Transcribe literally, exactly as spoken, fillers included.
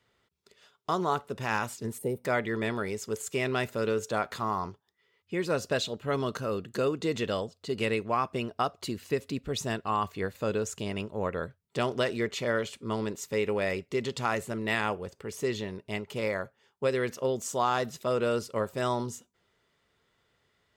Unlock the past and safeguard your memories with scan my photos dot com. Here's our special promo code GODIGITAL to get a whopping up to fifty percent off your photo scanning order. Don't let your cherished moments fade away. Digitize them now with precision and care, whether it's old slides, photos, or films.